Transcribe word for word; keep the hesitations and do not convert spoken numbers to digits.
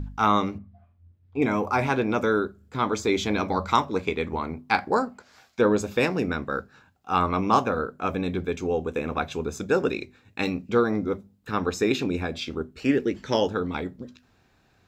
Um, you know, I had another conversation, a more complicated one, at work. There was a family member, um, a mother of an individual with an intellectual disability. And during the conversation we had, she repeatedly called her my